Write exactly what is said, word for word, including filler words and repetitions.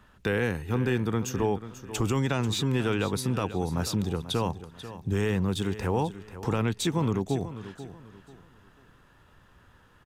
때 현대인들은 주로 조종이라는 심리 전략을 쓴다고 말씀드렸죠. 뇌의 에너지를 태워 불안을 찍어 누르고